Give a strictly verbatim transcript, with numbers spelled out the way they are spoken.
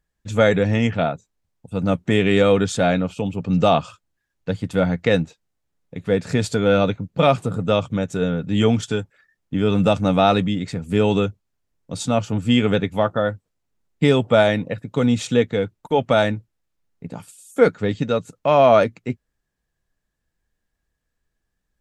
waar je doorheen gaat. Of dat nou periodes zijn of soms op een dag. Dat je het wel herkent. Ik weet, gisteren had ik een prachtige dag met uh, de jongste. Die wilde een dag naar Walibi. Ik zeg wilde. Want 's nachts om vier uur werd ik wakker. Keelpijn. Echt, ik kon niet slikken. Koppijn. Ik dacht, fuck, weet je dat. Oh, ik... ik